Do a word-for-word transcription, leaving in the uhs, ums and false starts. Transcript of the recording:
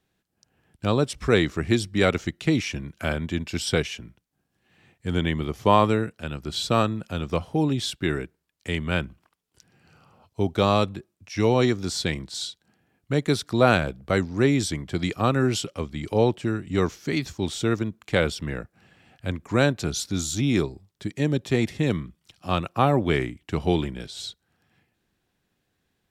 Now let's pray for his beatification and intercession. In the name of the Father, and of the Son, and of the Holy Spirit. Amen. O God, joy of the saints, make us glad by raising to the honors of the altar your faithful servant Casimir, and grant us the zeal to imitate him on our way to holiness.